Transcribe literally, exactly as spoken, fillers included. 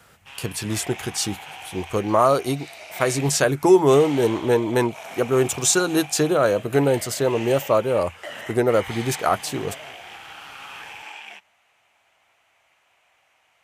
kapitalismekritik, sådan på en meget, ikke, faktisk ikke en særlig god måde, men, men, men jeg blev introduceret lidt til det, og jeg begyndte at interessere mig mere for det, og begyndte at være politisk aktiv.